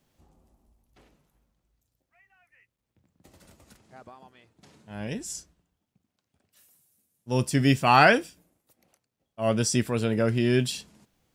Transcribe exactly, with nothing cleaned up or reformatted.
Yeah, bomb on me. Nice. Little two v five. Oh, this C four is gonna go huge.